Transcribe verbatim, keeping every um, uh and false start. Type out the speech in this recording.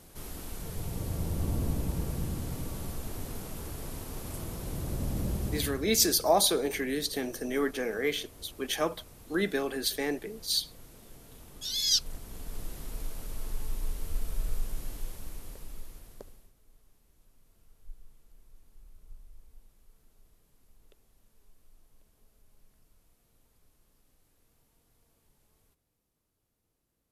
These releases also introduced him to newer generations, which helped rebuild his fan base.